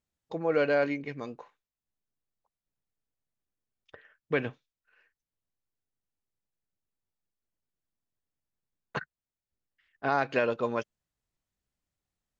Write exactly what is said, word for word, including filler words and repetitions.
¿Cómo lo hará alguien que es manco? Bueno, ah, claro, como